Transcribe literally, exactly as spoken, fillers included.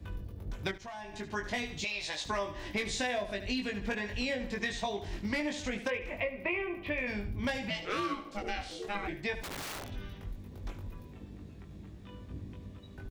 They're trying to protect Jesus from himself and even put an end to this whole ministry thing. And then to maybe to this very difficult.